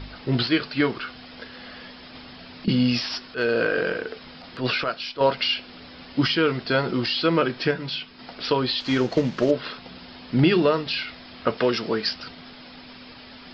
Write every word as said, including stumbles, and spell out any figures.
um bezerro de ogro. E uh, pelos fatos históricos, os samaritanos, os samaritanos só existiram como povo mil anos após o êxodo.